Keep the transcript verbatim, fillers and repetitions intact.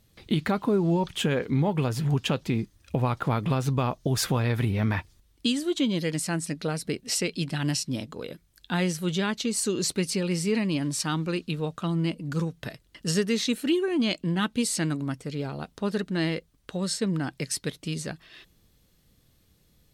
I kako je uopće mogla zvučati ovakva glazba u svoje vrijeme? Izvođenje renesansne glazbe se i danas njeguje, a izvođači su specijalizirani ansambli i vokalne grupe. Za dešifriranje napisanog materijala potrebna je posebna ekspertiza.